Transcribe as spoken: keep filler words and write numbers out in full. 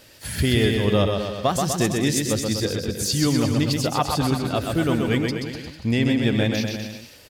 fehlt oder was es denn ist, was diese Beziehung noch nicht zur absoluten Erfüllung bringt, nehmen wir Menschen